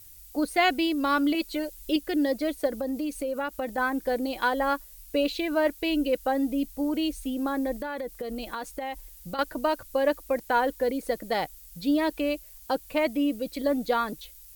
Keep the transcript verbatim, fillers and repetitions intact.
कुसै बी मामले च इक नजर सरबंधी सेवा प्रदान करने आह्‌ला पेशेवर भेंगेपन दी पूरी सीमा निर्धारत करने आस्तै बक्ख बक्ख परख पड़ताल करी सकदा ऐ, जि'यां के अक्खै दी विचलन जांच।